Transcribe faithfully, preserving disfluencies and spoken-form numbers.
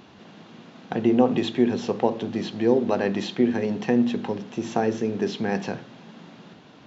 I did not dispute her support to this bill, but I dispute her intent to politicising this matter.